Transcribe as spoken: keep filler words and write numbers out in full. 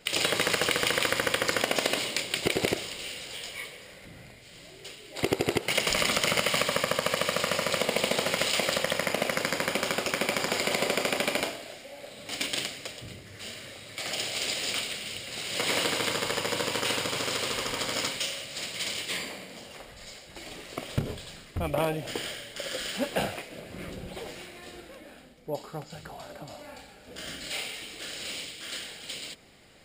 Not behind you. Walk across that corner, come on.